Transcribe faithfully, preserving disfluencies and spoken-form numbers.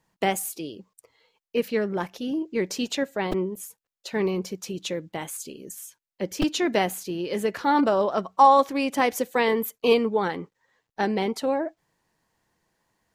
Bestie. If you're lucky, your teacher friends turn into teacher besties. A teacher bestie is a combo of all three types of friends in one. A mentor,